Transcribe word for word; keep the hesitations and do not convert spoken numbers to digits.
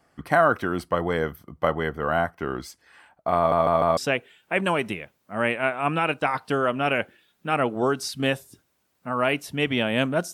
characters by way of by way of their actors. Uh, Say, I have no idea. All right, I, I'm not a doctor. I'm not a not a wordsmith. All right, maybe I am. That's